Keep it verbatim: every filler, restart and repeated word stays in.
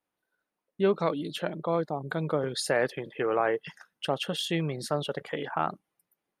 要求延長該檔根據社團條例作出書面申述的期限